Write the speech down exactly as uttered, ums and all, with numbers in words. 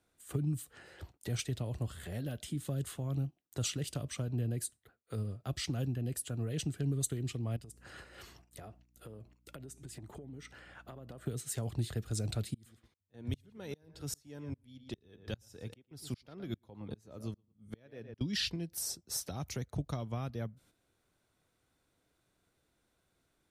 fünf, der steht da auch noch relativ weit vorne. Das schlechte Abschneiden der Next, äh, Abschneiden der Next Generation Filme, was du eben schon meintest. Ja, äh, alles ein bisschen komisch, aber dafür ist es ja auch nicht repräsentativ. Mich würde mal eher interessieren, wie das Ergebnis zustande gekommen ist. Also wer der Durchschnitts-Star Trek-Gucker war, der